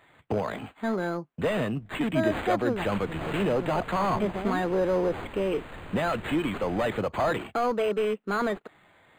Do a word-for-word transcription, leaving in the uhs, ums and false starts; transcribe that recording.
Boring. Hello. Then, Judy discovered Chumba Casino dot com. It's my little escape. Now Judy's the life of the party. Oh, baby, Mama's...